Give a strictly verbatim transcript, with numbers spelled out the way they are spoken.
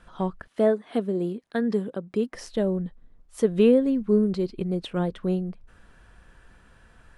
Hawk fell heavily under a big stone, severely wounded in its right wing.